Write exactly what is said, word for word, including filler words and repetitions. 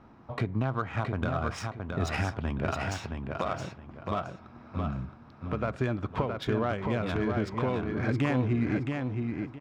could never happen to us is happening to us. But, but, but, but that's the end of the quote. You're right. Yes, his quote again. He again he.